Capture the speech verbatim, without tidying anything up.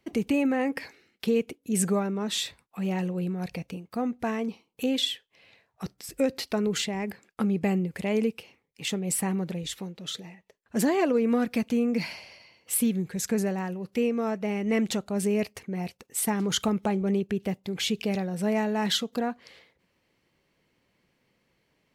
Heti témánk két izgalmas ajánlói marketing kampány, és az öt tanúság, ami bennük rejlik, és amely számodra is fontos lehet. Az ajánlói marketing szívünkhöz közel álló téma, de nem csak azért, mert számos kampányban építettünk sikerrel az ajánlásokra,